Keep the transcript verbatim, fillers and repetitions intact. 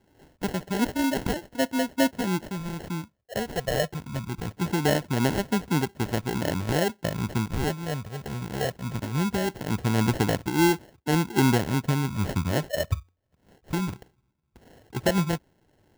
Und in der Antenne Düsseldorf App. Ich werde